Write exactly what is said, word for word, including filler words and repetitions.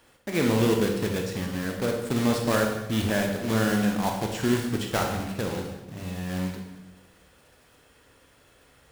I gave him a little bit of tidbits here and there, but for the most part, he had learned an awful truth which got him killed. And